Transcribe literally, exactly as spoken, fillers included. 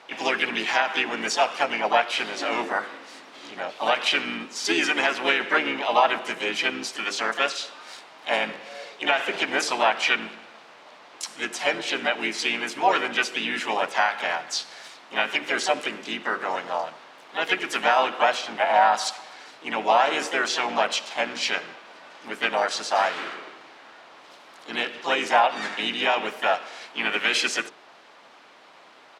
People are going to be happy when this upcoming election is over. You know, election season has a way of bringing a lot of divisions to the surface. And, you know, I think in this election, the tension that we've seen is more than just the usual attack ads. You know, I think there's something deeper going on. And I think it's a valid question to ask, you know, why is there so much tension within our society? And it plays out in the media with the, you know, the vicious